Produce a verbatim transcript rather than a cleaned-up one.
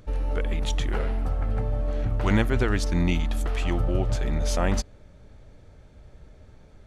but H two O. Whenever there is the need for pure water in the science